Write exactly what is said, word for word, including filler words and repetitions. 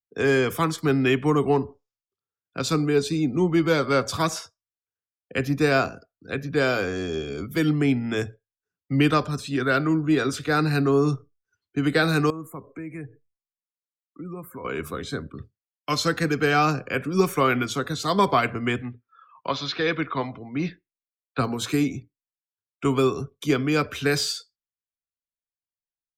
øh, franskmændene i bund og grund. Altså sådan vil jeg sige, nu er vi ved at være træt af de der, af de der øh, velmenende midterpartier der. Nu vil vi altså gerne have noget, vi vil gerne have noget fra begge yderfløje for eksempel. Og så kan det være, at yderfløjene så kan samarbejde med midten, og så skabe et kompromis, der måske, du ved, giver mere plads